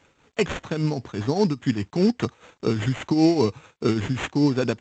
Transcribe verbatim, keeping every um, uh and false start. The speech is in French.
extrêmement présent depuis les contes euh, jusqu'aux euh, jusqu'aux adaptations